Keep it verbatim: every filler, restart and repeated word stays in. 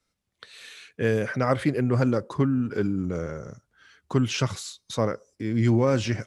إحنا عارفين إنه هلأ كل ال كل شخص صار يواجه